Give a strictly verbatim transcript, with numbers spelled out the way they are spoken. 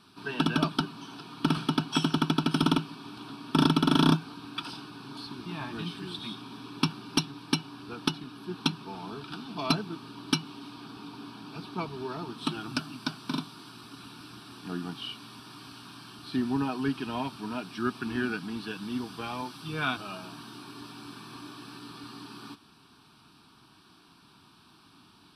manned out. Yeah, interesting. That two fifty bar, a little high, but that's probably where I would set them. Oh, you want to see, we're not leaking off, we're not dripping here. That means that needle valve. Yeah. Uh,